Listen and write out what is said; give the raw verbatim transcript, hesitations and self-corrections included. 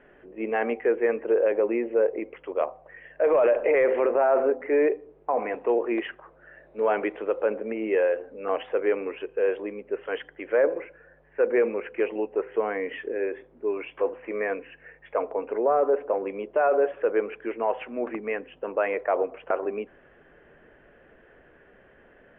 dinâmicas entre a Galiza e Portugal. Agora, é verdade que aumenta o risco. No âmbito da pandemia, nós sabemos as limitações que tivemos, sabemos que as lotações eh, dos estabelecimentos estão controladas, estão limitadas, sabemos que os nossos movimentos também acabam por estar limitados.